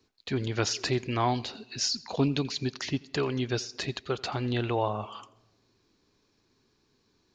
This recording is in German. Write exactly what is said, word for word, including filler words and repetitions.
Die Universität Nantes ist Gründungsmitglied der Universität Bretagne Loire.